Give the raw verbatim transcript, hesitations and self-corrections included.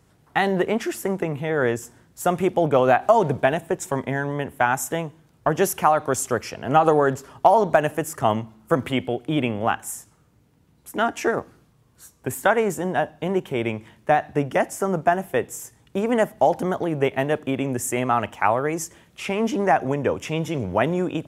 And the interesting thing here is some people go that, oh, the benefits from intermittent fasting are just caloric restriction. In other words, all the benefits come from people eating less. It's not true. The study is in, uh, indicating that they get some of the benefits even if ultimately they end up eating the same amount of calories. Changing that window, changing when you eat